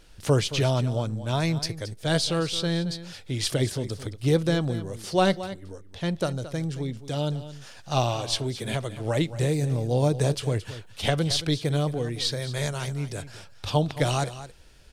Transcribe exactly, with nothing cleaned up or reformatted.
First John one nine, to confess our sins. He's faithful to forgive them. We reflect, we repent on the things we've done uh, so we can have a great day in the Lord. That's where Kevin's speaking of, where he's saying, man, I need to pump God